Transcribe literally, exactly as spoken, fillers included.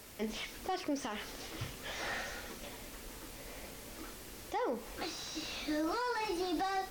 Tâche começar. Então. Ladybug.